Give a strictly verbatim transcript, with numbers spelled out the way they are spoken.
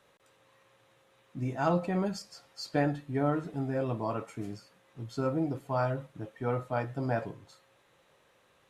The alchemists spent years in their laboratories, observing the fire that purified the metals.